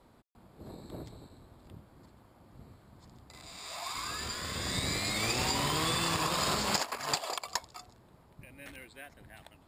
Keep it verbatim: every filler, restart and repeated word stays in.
And then there's that that happened.